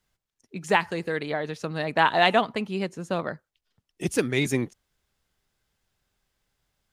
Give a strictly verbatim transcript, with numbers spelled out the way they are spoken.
exactly thirty yards or something like that. I don't think he hits this over. It's amazing